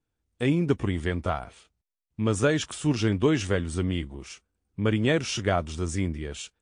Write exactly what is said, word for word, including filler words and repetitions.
Ainda por inventar. Mas eis que surgem dois velhos amigos, marinheiros chegados das Índias,